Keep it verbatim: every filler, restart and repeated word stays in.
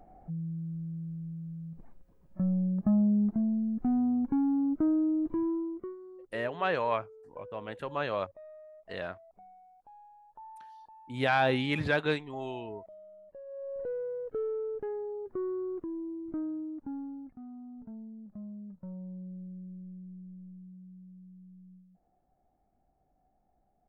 É o maior. Atualmente é o maior. É. E aí ele já ganhou.